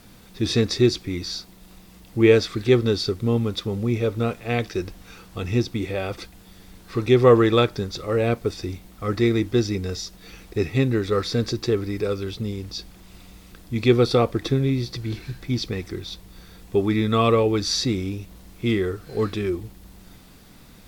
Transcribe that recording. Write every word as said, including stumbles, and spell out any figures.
to sense His peace. We ask forgiveness of moments when we have not acted on His behalf. Forgive our reluctance, our apathy, our daily busyness that hinders our sensitivity to others' needs. You give us opportunities to be peacemakers, but we do not always see, hear, or do.